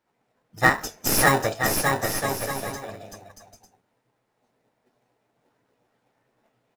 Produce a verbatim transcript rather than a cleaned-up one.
That sobered her.